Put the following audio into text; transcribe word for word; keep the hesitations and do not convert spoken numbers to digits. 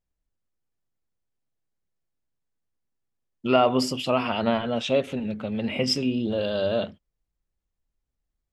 لا بص، بصراحة أنا أنا شايف إن كان من حيث